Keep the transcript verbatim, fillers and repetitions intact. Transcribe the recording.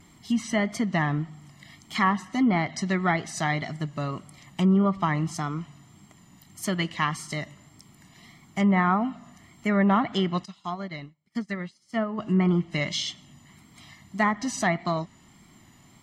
He said to them, "Cast the net to the right side of the boat, and you will find some." So they cast it. And now they were not able to haul it in because there were so many fish. That disciple